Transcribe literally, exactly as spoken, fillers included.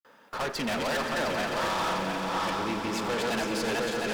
Cartoon Network. Um, I believe these first ten episodes